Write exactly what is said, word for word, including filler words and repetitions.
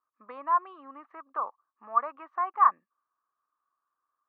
ᱵᱮᱱᱟᱢᱤ ᱤᱭᱩᱱᱤᱥᱮᱯᱷ ᱫᱚ ᱢᱚᱬᱮ ᱜᱮᱥᱟᱭ ᱜᱟᱱ?